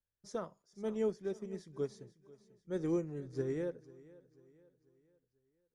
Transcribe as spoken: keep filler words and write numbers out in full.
Sa ثمانية وثلاثين iseggasen, ma d win n Lezzayer.